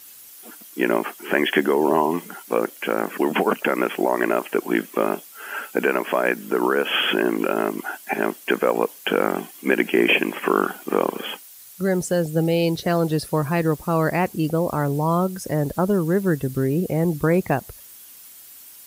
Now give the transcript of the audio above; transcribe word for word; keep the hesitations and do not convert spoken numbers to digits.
you know, things could go wrong. But uh, we've worked on this long enough that we've uh, identified the risks and um, have developed uh, mitigation for those. Grimm says the main challenges for hydropower at Eagle are logs and other river debris and breakup.